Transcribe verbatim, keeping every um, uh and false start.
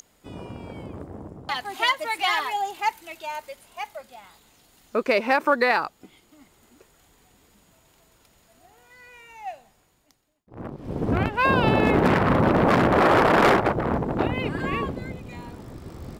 Heifer Gap. It's not really Hefner Gap, it's Heifer Gap. Okay, Heifer Gap. Hi, hi. Hey, oh, there you go.